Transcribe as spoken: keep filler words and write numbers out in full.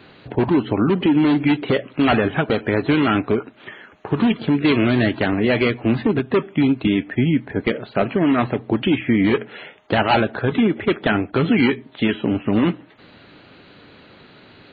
부두 솔루딩은 규태 나를 학배 배준한 그 부두 김대원의 장야게 공세의 뜻인데 비유표게 사중나서 구지슈유 자갈 거리 폐장 거수유 지송송